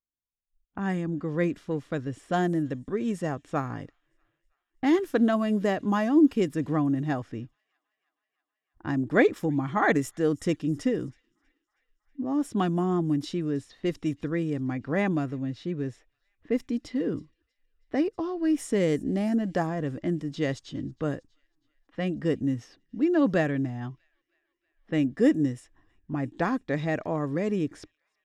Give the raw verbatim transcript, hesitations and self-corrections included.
I am grateful for the sun and the breeze outside, and for knowing that my own kids are grown and healthy. I'm grateful my heart is still ticking too. Lost my mom when she was fifty-three and my grandmother when she was fifty-two. They always said Nana died of indigestion, but thank goodness we know better now. Thank goodness my doctor had already explained